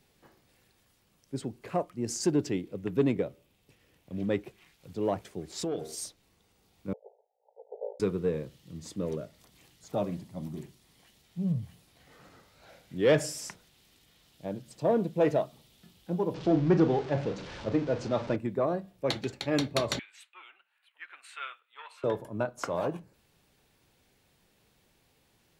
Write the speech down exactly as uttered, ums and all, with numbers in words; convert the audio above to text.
This will cut the acidity of the vinegar and will make a delightful sauce. Now, over there, and smell that. It's starting to come good. Mm. Yes, and it's time to plate up. And what a formidable effort. I think that's enough, thank you, Guy. If I could just hand pass you the spoon, you can serve yourself on that side.